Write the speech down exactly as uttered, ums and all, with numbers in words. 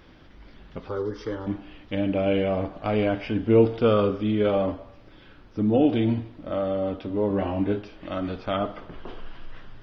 I play with Shan, and I uh, I actually built uh, the uh, the molding uh, to go around it on the top.